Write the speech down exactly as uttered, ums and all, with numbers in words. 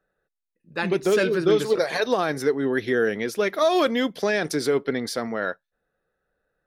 That but those, itself is those were the headlines that we were hearing. Is like, oh, a new plant is opening somewhere.